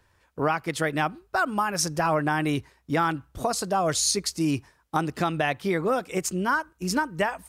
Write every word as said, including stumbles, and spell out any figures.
Rockets right now, about minus one dollar ninety. Jan plus one dollar sixty on the comeback here. Look, it's not, he's not that